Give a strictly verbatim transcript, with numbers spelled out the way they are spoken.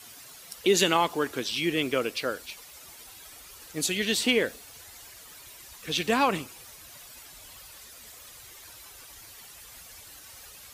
isn't awkward because you didn't go to church. And so you're just here because you're doubting.